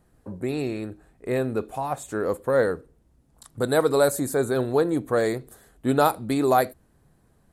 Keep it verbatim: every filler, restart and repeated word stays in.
being in the posture of prayer. But nevertheless, he says, and when you pray, do not be like